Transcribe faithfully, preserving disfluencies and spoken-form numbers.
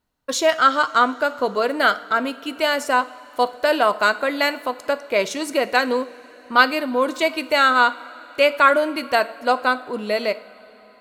अशें आहा आमकां खबर ना आमी कितें आसा फक्त लोकां कडल्यान फक्त कॅशूच घेता न्हू मागीर मोडचें कितें आहा तें काडून दितात लोकांक उरलेले